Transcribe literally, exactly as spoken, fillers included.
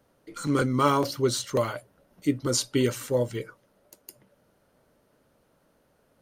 And my mouth was dry. It must be a phobia.